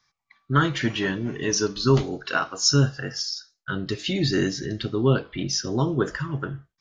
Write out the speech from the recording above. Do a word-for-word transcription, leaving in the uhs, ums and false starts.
Nitrogen is absorbed at the surface and diffuses into the workpiece along with carbon.